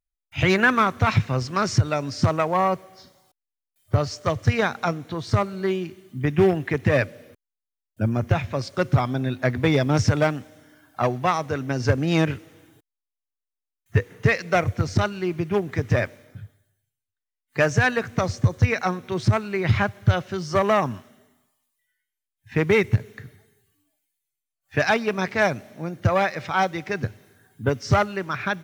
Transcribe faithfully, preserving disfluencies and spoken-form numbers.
حينما تحفظ مثلا صلوات تستطيع أن تصلي بدون كتاب. لما تحفظ قطع من الأجبية مثلا أو بعض المزامير تقدر تصلي بدون كتاب. كذلك تستطيع أن تصلي حتى في الظلام في بيتك في أي مكان وانت واقف عادي كده بتصلي، ما حد